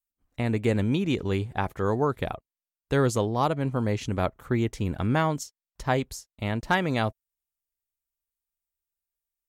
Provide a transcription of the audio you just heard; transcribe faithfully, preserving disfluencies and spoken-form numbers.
and again immediately after a workout. There is a lot of information about creatine amounts, types, and timing out